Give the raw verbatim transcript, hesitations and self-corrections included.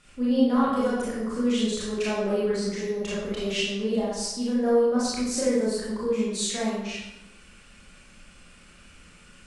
We need not give up the conclusions to which our labors in dream interpretation lead us, even though we must consider those conclusions strange.